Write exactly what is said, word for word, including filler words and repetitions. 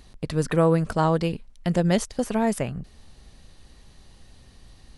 It was growing cloudy, and the mist was rising.